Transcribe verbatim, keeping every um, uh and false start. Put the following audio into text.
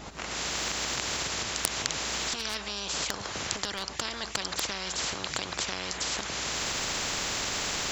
Я весел, дураками кончается не кончается.